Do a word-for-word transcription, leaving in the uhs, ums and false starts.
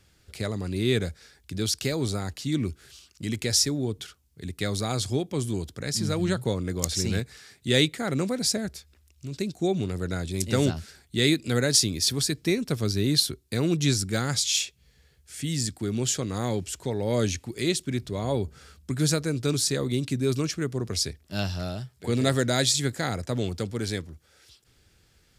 aquela maneira, que Deus quer usar aquilo, ele quer ser o outro. Ele quer usar as roupas do outro. Parece Isaú uhum. Jacó o negócio ali, né? E aí, cara, não vai dar certo. Não tem como, na verdade. Né? Então, Exato. E aí, na verdade, sim, se você tenta fazer isso, é um desgaste físico, emocional, psicológico, espiritual, porque você está tentando ser alguém que Deus não te preparou para ser. Uhum. Quando, na verdade, você tiver, cara, tá bom. Então, por exemplo,